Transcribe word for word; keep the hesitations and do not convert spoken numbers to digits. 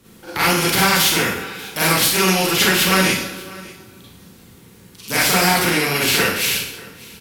I'm the pastor, and I'm stealing all the church money. That's not happening in the church.